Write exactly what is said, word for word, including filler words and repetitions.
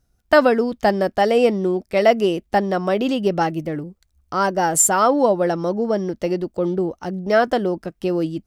ಹೆತ್ತವಳು ತನ್ನ ತಲೆಯನ್ನು ಕೆಳಗೆ ತನ್ನ ಮಡಿಲಿಗೆ ಬಾಗಿದಳು. ಆಗ ಸಾವು ಅವಳ ಮಗುವನ್ನು ತೆಗೆದುಕೊಂಡು ಅಜ್ಞಾತ ಲೋಕಕ್ಕೆ ಒಯ್ಯಿತು.